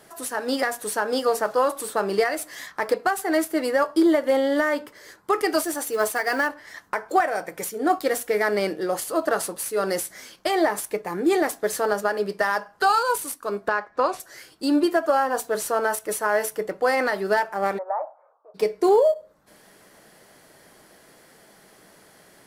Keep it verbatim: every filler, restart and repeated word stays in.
tus amigas, tus amigos, a todos tus familiares a que pasen este video y le den like, porque entonces así vas a ganar. Acuérdate que si no quieres que ganen las otras opciones en las que también las personas van a invitar a todos sus contactos, invita a todas las personas que sabes que te pueden ayudar a darle like y que tú